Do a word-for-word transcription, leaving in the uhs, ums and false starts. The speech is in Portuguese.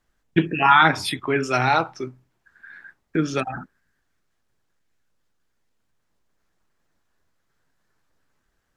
De plástico, exato. Exato.